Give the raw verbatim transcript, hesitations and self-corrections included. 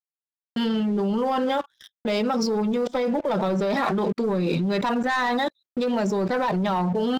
Ừm, đúng luôn nhá. Đấy, mặc dù như Facebook là có giới hạn độ tuổi người tham gia nhá, nhưng mà rồi các bạn nhỏ cũng